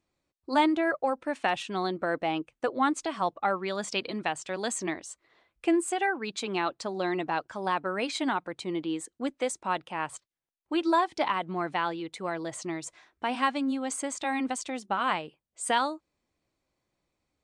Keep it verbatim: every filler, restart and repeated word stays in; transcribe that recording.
lender or professional in Burbank that wants to help our real estate investor listeners. Consider reaching out to learn about collaboration opportunities with this podcast. We'd love to add more value to our listeners by having you assist our investors buy, sell,